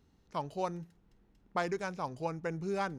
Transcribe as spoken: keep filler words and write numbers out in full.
สองคนไปด้วยกันสองคนเป็นเพื่อน